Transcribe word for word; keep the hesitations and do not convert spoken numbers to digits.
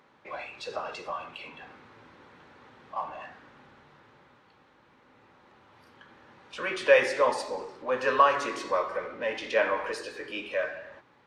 way to thy divine kingdom. Amen. To read today's Gospel, we're delighted to welcome Major General Christopher Geeker,